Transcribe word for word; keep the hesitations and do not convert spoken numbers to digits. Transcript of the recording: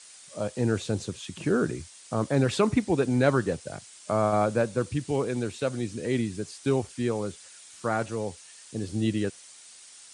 uh, inner sense of security. Um, and there's some people that never get that, uh, that there are people in their seventies and eighties that still feel as fragile and as needy as